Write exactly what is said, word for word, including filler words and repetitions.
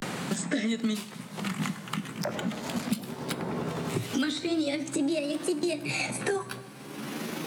Отстань от меня. В машине, я к тебе, я к тебе. Стоп.